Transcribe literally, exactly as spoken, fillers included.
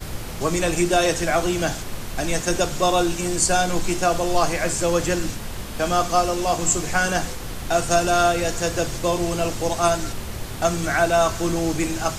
ومن الهداية العظيمة أن يتدبر الإنسان كتاب الله عز وجل، كما قال الله سبحانه: أفلا يتدبرون القرآن أم على قلوب أقفالها